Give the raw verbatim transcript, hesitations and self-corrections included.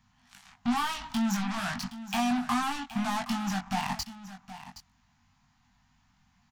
Lie in the word. Am I not in the bed?